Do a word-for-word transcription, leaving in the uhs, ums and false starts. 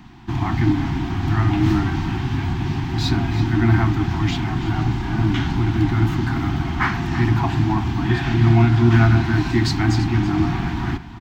Parking right on where it says they're going to have to push it, have to have it there, and it would have been good if we could have made a couple more plays, but you don't want to do that at the, the expense of giving them a